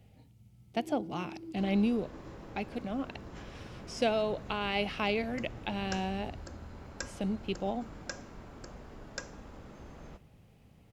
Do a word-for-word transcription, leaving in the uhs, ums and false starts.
That's a lot. And I knew I could not. So I hired uh, some people